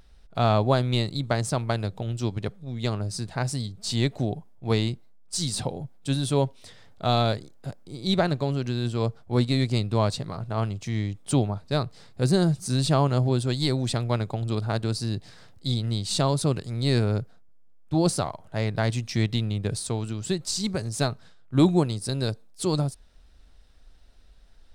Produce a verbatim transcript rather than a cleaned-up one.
呃外面一般上班的工作比较不一样的是，它是以结果为计酬，就是说呃一般的工作就是说我一个月给你多少钱嘛，然后你去做嘛，这样。可是呢，直销呢或者说业务相关的工作，它就是以你销售的营业额多少来来去决定你的收入。所以基本上，如果你真的做到